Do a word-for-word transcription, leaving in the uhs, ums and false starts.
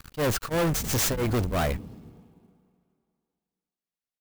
He has called to say goodbye.